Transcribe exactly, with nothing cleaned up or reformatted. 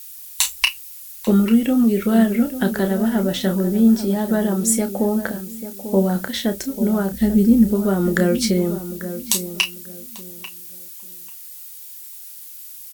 Omurwire omwirwariro akaraba abashaho bingi yaba aramusya konka owakashatu n'owakabiri nibo bamugarukiremu.